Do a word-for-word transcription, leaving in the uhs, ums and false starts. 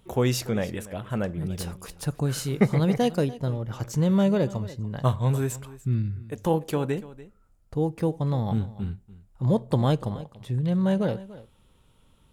恋しくないですか？花火見るのめちゃくちゃ恋しい。花火大会行ったの俺はちねんまえぐらいかもしれない。あ、本当ですか？うん。え、東京で？東京かな、うんうん、もっと前かも。じゅうねんまえぐらい